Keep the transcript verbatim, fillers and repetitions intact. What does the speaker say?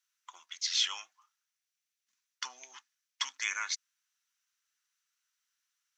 compétition, tout, tout terrain